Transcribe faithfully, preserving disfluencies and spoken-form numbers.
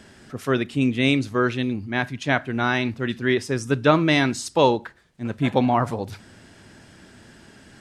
prefer the King James Version, Matthew chapter nine, thirty-three, it says, "The dumb man spoke, and the people marveled."